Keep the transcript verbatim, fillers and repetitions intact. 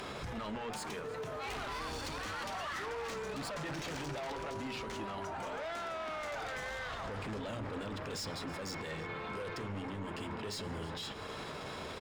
Não, não esquerda. Não sabia que eu tinha vindo dar aula pra bicho aqui, não. Aquilo lá é uma panela de pressão, você não faz ideia. Agora tem um menino aqui impressionante.